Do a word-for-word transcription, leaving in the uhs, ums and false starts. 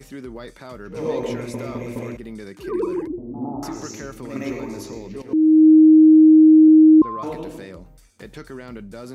through the white powder, but make sure to stop before getting to the kitty litter. Super careful when drilling this hole. The rocket to fail. It took around a dozen